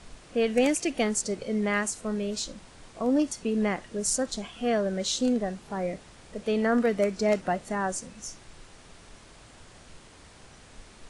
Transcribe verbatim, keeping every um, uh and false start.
They advanced against it in mass formation, only to be met with such a hail of machine-gun fire that they numbered their dead by thousands.